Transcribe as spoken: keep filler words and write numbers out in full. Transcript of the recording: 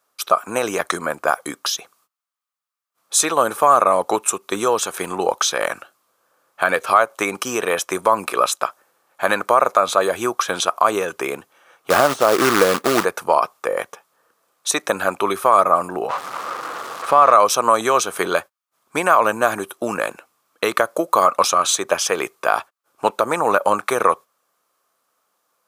neljäkymmentäyksi. Silloin Faarao kutsutti Joosefin luokseen. Hänet haettiin kiireesti vankilasta, hänen partansa ja hiuksensa ajeltiin, ja hän sai ylleen uudet vaatteet. Sitten hän tuli Faaraon luo. Faarao sanoi Joosefille, minä olen nähnyt unen, eikä kukaan osaa sitä selittää, mutta minulle on kerrottu.